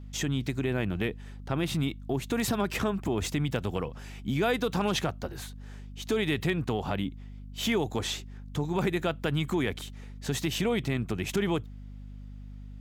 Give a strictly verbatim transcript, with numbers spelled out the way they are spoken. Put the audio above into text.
一緒にいてくれないので、試しにお一人様キャンプをしてみたところ、意外と楽しかったです。一人でテントを張り、火を起こし、特売で買った肉を焼き、そして広いテントで一人ぼっち。